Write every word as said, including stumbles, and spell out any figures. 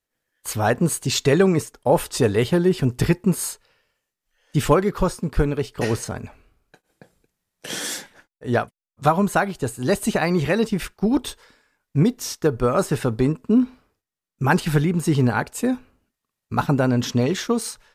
Zweitens, die Stellung ist oft sehr lächerlich. Und drittens, die Folgekosten können recht groß sein. Ja, warum sage ich das? Das lässt sich eigentlich relativ gut mit der Börse verbinden. Manche verlieben sich in eine Aktie, machen dann einen Schnellschuss